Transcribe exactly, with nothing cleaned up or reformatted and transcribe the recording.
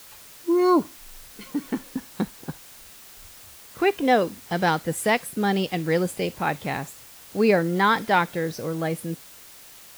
Woo! Quick note about the Sex, Money, and Real Estate podcast. We are not doctors or licensed